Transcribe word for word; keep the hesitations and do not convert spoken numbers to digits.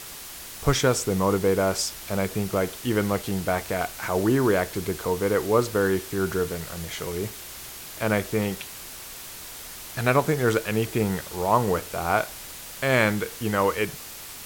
push us, they motivate us. And I think like even looking back at how we reacted to COVID, it was very fear-driven initially. And I think, and I don't think there's anything wrong with that. And, you know, it